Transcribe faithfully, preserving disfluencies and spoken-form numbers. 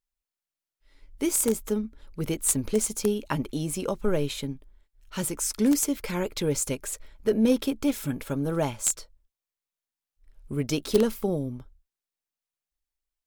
This system, with its simplicity and easy operation, has exclusive characteristics that make it different from the rest. Radicular form.